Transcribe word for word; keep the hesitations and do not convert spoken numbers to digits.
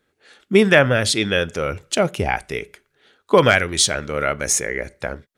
Minden más innentől csak játék. Komáromi Sándorral beszélgettem.